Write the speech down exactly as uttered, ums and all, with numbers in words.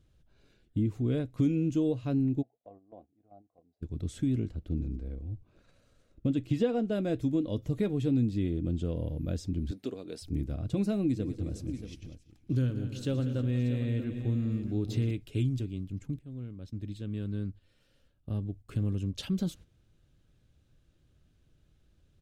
이후에 근조 한국 언론 이러한 검색어도 수위를 다퉜는데요. 먼저 기자간담회 두 분 어떻게 보셨는지 먼저 말씀 좀 듣도록 하겠습니다. 정상은 기자부터 말씀해 주시죠. 네, 뭐 기자간담회를 본 뭐 제 개인적인 좀 총평을 말씀드리자면은 아, 뭐 그야말로 좀 참사